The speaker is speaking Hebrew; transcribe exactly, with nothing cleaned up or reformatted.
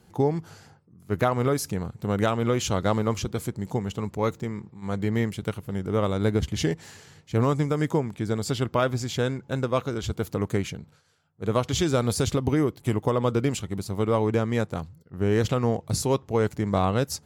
מיקום, וגרמין לא הסכימה. זאת אומרת, גרמין לא אישרה, גרמין לא משתפת מיקום. יש לנו פרויקטים מדהימים, שתכף אני אדבר על הלג השלישי, שהם לא נותנים את המיקום, כי זה נושא של פרייבסי שאין אין דבר כזה לשתף את הלוקיישן. ודבר שלישי זה הנושא של הבריאות, כאילו כל המדדים שלך, כי בסופו של דבר הוא יודע מי אתה. ויש לנו עשרות פרויקטים בארץ,